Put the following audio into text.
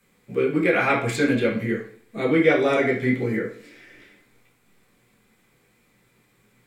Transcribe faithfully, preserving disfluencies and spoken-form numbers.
But we got a high percentage of them here. Uh, we got a lot of good people here.